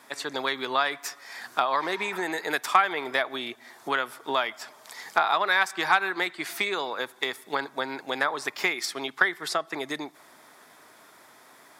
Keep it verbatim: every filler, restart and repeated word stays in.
answered in the way we liked, uh, or maybe even in the, in the timing that we would have liked. Uh, I want to ask you, how did it make you feel if, if when, when, when that was the case? When you prayed for something, it didn't